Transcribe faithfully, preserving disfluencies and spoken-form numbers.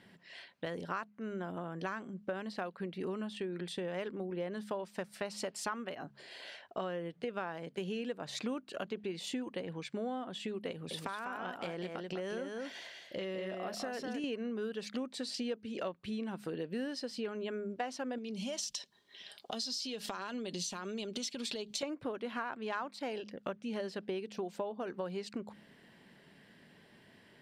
været i retten og en lang børnesagkyndig undersøgelse og alt muligt andet for at få fastsat samværet. Og det, var, det hele var slut, og det blev syv dage hos mor og syv dage hos, hos far, far, og alle, og alle var glade. Var glade. Øh, og, så og så lige inden mødet er slut, så siger pigen, og pigen har fået det at vide, så siger hun, jamen hvad så med min hest? Og så siger faren med det samme, jamen det skal du slet ikke tænke på, det har vi aftalt, og de havde så begge to forhold, hvor hesten